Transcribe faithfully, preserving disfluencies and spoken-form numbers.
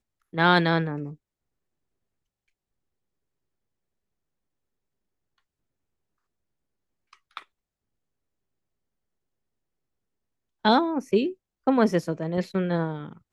No, no, no, no. Ah, sí. ¿Cómo es eso? ¿Tenés una